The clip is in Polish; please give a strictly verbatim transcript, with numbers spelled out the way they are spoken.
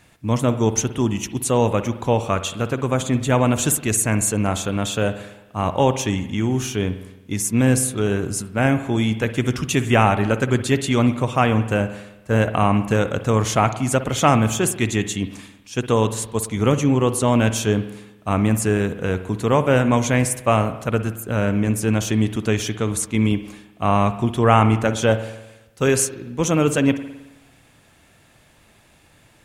Można go przytulić, ucałować, ukochać. Dlatego właśnie działa na wszystkie sensy nasze, nasze a, oczy i uszy, i zmysły, z węchu i takie wyczucie wiary. Dlatego dzieci, oni kochają te, te, um, te, te orszaki. Zapraszamy wszystkie dzieci, czy to z polskich rodzin urodzone, czy a, międzykulturowe małżeństwa, tradyc- między naszymi tutaj chicagowskimi a, kulturami. Także to jest Boże Narodzenie